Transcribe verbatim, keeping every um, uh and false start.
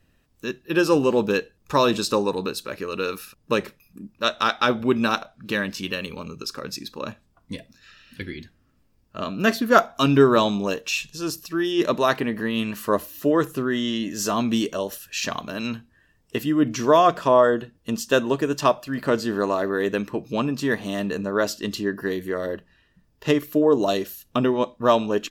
it, it is a little bit, probably just a little bit speculative. Like, I, I would not guarantee to anyone that this card sees play. Yeah, agreed. Um, next, we've got Underrealm Lich. This is three, a black and a green for a four three zombie elf shaman. If you would draw a card, instead look at the top three cards of your library, then put one into your hand and the rest into your graveyard. Pay four life. Underrealm Lich